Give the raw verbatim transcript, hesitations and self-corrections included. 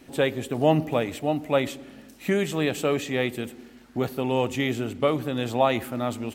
take us to one place, one place hugely associated with the Lord Jesus, both in his life and, as we'll